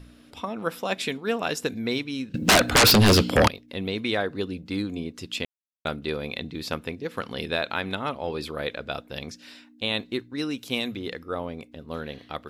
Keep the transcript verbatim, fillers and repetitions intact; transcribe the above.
upon reflection, realize that maybe that person has a point, and maybe I really do need to change what I'm doing and do something differently, that I'm not always right about things. And it really can be a growing and learning opportunity.